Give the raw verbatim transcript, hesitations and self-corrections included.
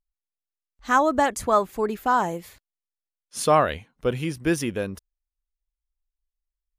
How about twelve forty-five? Sorry, but he's busy then.